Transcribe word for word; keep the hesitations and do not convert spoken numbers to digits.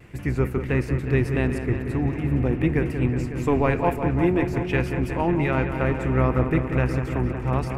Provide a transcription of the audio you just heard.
Is deserve a place in today's landscape too, even by bigger teams, so while often remake suggestions only are applied to rather big classics from the past,